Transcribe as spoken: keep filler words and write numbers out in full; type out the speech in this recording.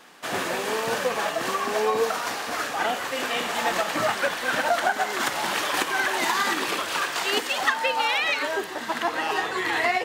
Parang steam engine na ba? Easy sa tingin!